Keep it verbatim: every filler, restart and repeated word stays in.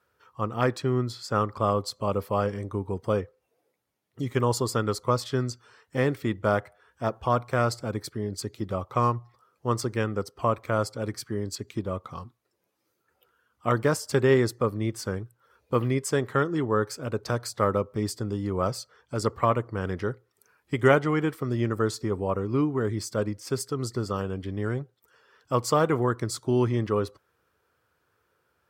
on iTunes, SoundCloud, Spotify, and Google Play. You can also send us questions and feedback at podcast at experience a key dot com. Once again, that's podcast at experience a key dot com. Our guest today is Pavneet Singh. Pavneet Singh currently works at a tech startup based in the U S as a product manager. He graduated from the University of Waterloo, where he studied systems design engineering. Outside of work and school, he enjoys